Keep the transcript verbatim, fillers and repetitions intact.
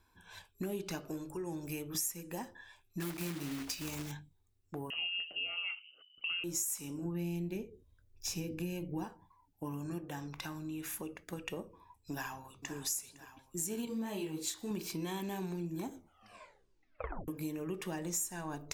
n'oyita ku nkulungo e Busega n'ogenda e Mityana bw'oyise e Mubende Kyegeegwa olwo n'odda mu tawuni y'e Fort Portal ng'awo otuuse. Ziri mayiro kikumi kinaana mu nnya. Olugendo lutwala essaawa